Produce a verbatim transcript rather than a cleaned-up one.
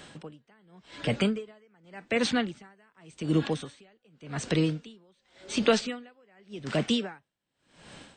metropolitano que atenderá de manera personalizada a este grupo social en temas preventivos, situación laboral y educativa.